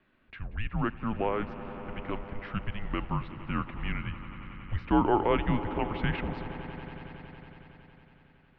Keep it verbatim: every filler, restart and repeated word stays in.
to redirect their lives and become contributing members of their community. We start our audio with a conversation with someone.